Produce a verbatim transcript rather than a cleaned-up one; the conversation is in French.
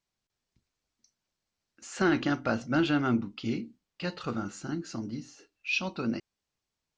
cinq impasse Benjamin Bouquet, quatre-vingt-cinq, cent dix Chantonnay